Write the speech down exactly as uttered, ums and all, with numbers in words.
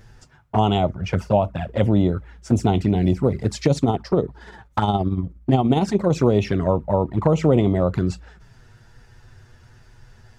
on average, have thought that every year since nineteen ninety-three. It's just not true. Um, now, mass incarceration, or, or incarcerating Americans